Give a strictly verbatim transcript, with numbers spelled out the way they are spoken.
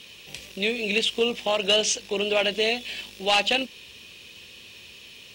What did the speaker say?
new English school for girls Kurundwad येथे वाचन